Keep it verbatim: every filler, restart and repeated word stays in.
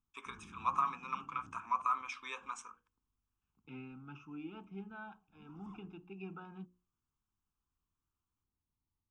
فكرتي في المطعم ان انا ممكن افتح مطعم مشويات مثلا. آه، مشويات هنا آه، ممكن تتجه بقى